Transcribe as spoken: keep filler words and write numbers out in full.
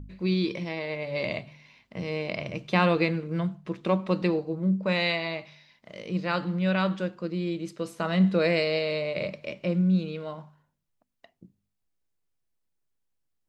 Qui eh, eh, è chiaro che non- purtroppo devo comunque, eh, il, ra- il mio raggio ecco, di, di spostamento è, è- è minimo.